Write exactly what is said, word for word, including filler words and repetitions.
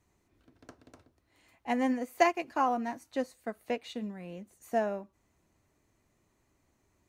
And then the second column, that's just for fiction reads. So